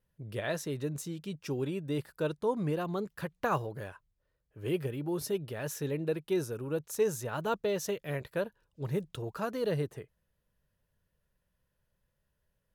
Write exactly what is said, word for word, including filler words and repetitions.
Gas agency की चोरी देखकर तो मेरा मन खट्टा हो गया। वे गरीबों से गैस सिलेंडर के ज़रूरत से ज़्यादा पैसे ऐंठ कर उन्हें धोखा दे रहे थे।